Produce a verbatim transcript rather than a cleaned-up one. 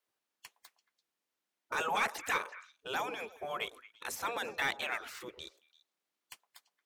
Alwatika launin kore a saman da'irar shuɗi.